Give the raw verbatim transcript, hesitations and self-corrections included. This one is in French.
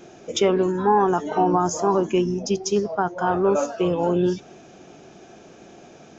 Actuellement, la convention recueillie, dit-il, par Carlo Speroni.